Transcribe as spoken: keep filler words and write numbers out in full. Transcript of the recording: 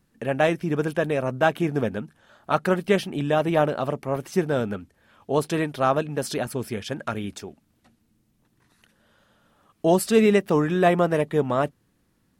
രണ്ടായിരത്തി ഇരുപതിൽ തന്നെ റദ്ദാക്കിയിരുന്നുവെന്നും അക്രഡിറ്റേഷൻ ഇല്ലാതെയാണ് അവർ പ്രവർത്തിച്ചിരുന്നതെന്നും ഓസ്ട്രേലിയൻ ട്രാവൽ ഇൻഡസ്ട്രി അസോസിയേഷൻ അറിയിച്ചു. ഓസ്ട്രേലിയയിലെ തൊഴിലില്ലായ്മ നിരക്ക്